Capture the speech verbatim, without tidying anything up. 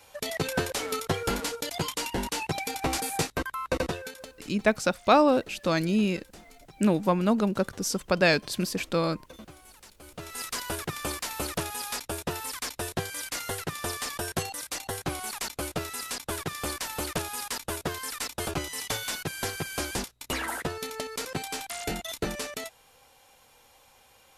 И так совпало, что они, ну, во многом как-то совпадают. В смысле, что...